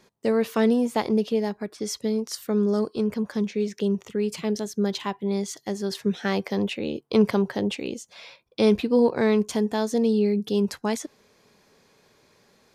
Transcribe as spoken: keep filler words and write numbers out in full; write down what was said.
There were findings that indicated that participants from low-income countries gained three times as much happiness as those from high country income countries, and people who earned ten thousand dollars a year gained twice